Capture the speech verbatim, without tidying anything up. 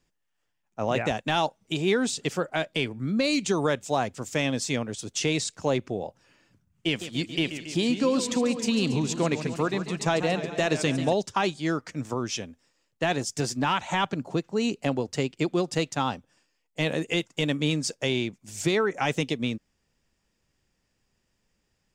I like yeah. that. Now, here's if for a, a major red flag for fantasy owners with Chase Claypool. If if, you, if, if he goes to a team who's going to convert him to tight end, that is a multi-year conversion. That is does not happen quickly and will take it will take time. And it and it means a very I think it means